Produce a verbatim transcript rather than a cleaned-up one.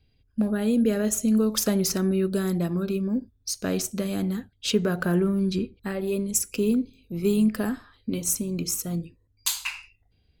Mu bayimbi abasinga okusanyusa mu Uganda mulimu Spice Diana, Shiba Kalungi, Alien Skin, Vinka ne Cindy Sanyu.